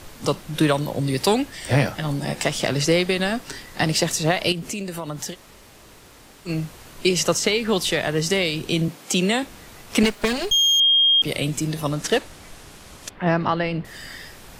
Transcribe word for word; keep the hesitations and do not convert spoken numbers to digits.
Dat doe je dan onder je tong. Ja, ja. En dan uh, krijg je L S D binnen. En ik zeg dus, hè, een tiende van een triljoen is dat zegeltje L S D in tienen knippen. Dan heb je een tiende van een trip. Um, alleen